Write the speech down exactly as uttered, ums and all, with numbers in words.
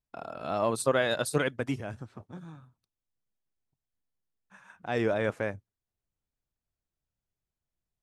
او سرعه سرعه بديهه. ايوه ايوه فاهم.